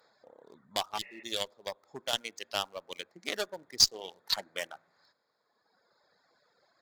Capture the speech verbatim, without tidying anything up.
বাহাদুরি অথবা ফুটানি যেটা আমরা বলে থাকি এরকম কিছু থাকবে না।